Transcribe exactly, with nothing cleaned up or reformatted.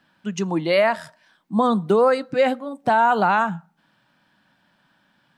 de mulher mandou ir perguntar lá.